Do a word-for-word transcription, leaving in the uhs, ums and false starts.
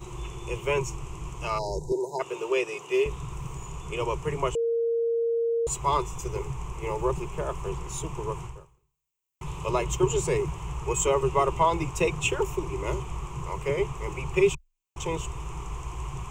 events uh, didn't happen the way they did, you know, but pretty much response to them, you know, roughly paraphrasing, super roughly paraphrasing. But like Scripture say, whatsoever is brought upon thee, take cheerfully, man, okay, and be patient, change